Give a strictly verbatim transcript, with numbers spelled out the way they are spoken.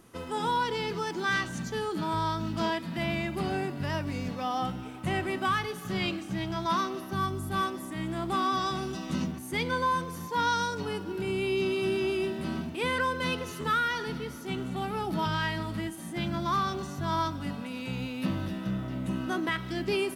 Thought it would last too long, but they were very wrong. Everybody sing, sing along, song, song, sing along. Sing along song with me. It'll make you smile if you sing for a while. This sing along song with me. The Maccabees